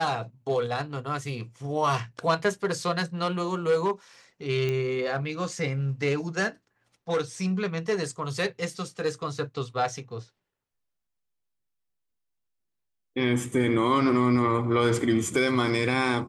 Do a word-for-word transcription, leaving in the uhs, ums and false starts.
volando, ¿no? Así, ¡fua! ¿Cuántas personas no luego, luego, eh, amigos, se endeudan por simplemente desconocer estos tres conceptos básicos? Este, no, no, no, no, lo describiste de manera